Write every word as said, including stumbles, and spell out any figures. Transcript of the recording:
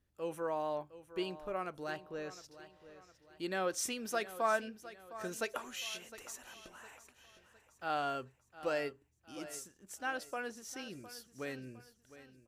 overall, overall being put on a blacklist. You know, it seems like fun because it's like, oh shit, they said I'm black. Uh, but it's it's not as fun as it seems when